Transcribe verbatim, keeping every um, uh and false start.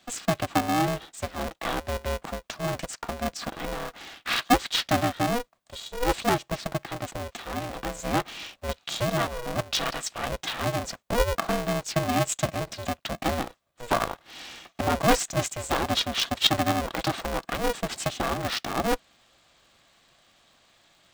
Es folge von neuen sicheren R B B-Kultur. Und jetzt kommen wir zu einer Schriftstellerin, die hier vielleicht nicht so bekannt ist in Italien, aber sehr, Michela Moggia. Das war Italiens unkonventionellste Intellektuelle war. Im August ist die serbische Schriftstellerin im Alter von nur einundfünfzig Jahren gestorben.